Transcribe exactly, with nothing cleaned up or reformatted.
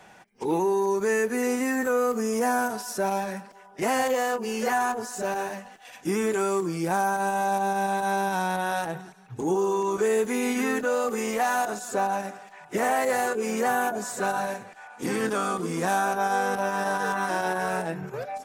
Oh, baby, you know we outside. Yeah, yeah, we outside. You know we hide. Oh, baby, you know we outside. Yeah, yeah, we outside. You know we hide.